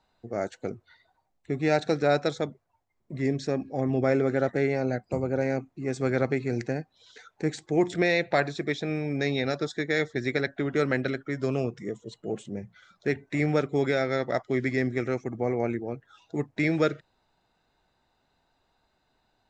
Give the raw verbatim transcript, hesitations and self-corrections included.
होगा आजकल, क्योंकि आजकल ज़्यादातर सब गेम सब और मोबाइल वगैरह पे या लैपटॉप वगैरह या पीएस वगैरह पे खेलते हैं। तो एक स्पोर्ट्स में पार्टिसिपेशन नहीं है ना, तो उसके क्या है, फिजिकल एक्टिविटी और मेंटल एक्टिविटी दोनों होती है स्पोर्ट्स में। तो एक टीम वर्क हो गया, अगर आप कोई भी गेम खेल रहे हो, फुटबॉल वॉलीबॉल, तो वो टीम वर्क